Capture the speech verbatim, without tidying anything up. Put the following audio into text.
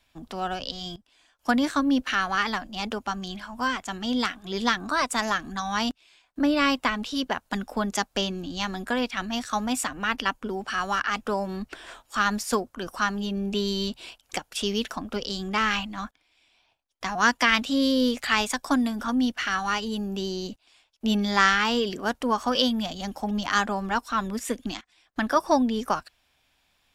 ของตัวเราเองคนที่เขามีภาวะเหล่านี้โดปามีนเขาก็อาจจะไม่หลั่งหรือหลั่งก็อาจจะหลั่งน้อยไม่ได้ตามที่แบบมันควรจะเป็นอย่างเงี้ยมันก็เลยทำให้เขาไม่สามารถรับรู้ภาวะอารมณ์ความสุขหรือความยินดีกับชีวิตของตัวเองได้เนาะแต่ว่าการที่ใครสักคนหนึ่งเขามีภาวะยินดียินร้ายหรือว่าตัวเขาเองเนี่ยยังคงมีอารมณ์และความรู้สึกเนี่ยมันก็คงดีกว่า